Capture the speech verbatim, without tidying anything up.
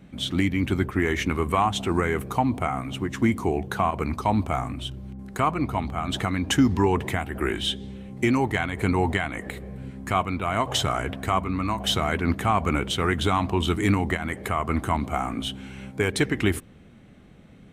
leading to the creation of a vast array of compounds, which we call carbon compounds. Carbon compounds come in two broad categories: inorganic and organic. Carbon dioxide, carbon monoxide, and carbonates are examples of inorganic carbon compounds. They are typically